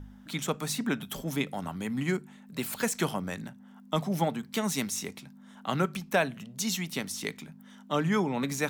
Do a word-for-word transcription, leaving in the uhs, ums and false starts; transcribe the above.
qu'il soit possible de trouver en un même lieu des fresques romaines, un couvent du quinzième siècle, un hôpital du dix-huitième siècle, un lieu où l'on exerçait